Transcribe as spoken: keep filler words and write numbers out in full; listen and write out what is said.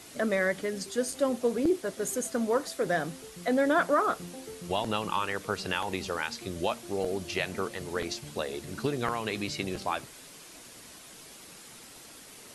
Americans just don't believe that the system works for them, and they're not wrong. Well-known on-air personalities are asking what role gender and race played, including our own A B C News Live